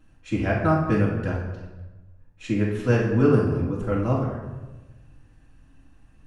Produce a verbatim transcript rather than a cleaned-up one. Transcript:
She had not been abducted. She had fled willingly with her lover.